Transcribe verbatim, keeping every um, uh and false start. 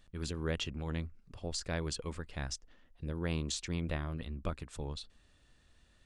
It was a wretched morning. The whole sky was overcast, and the rain streamed down in bucketfuls.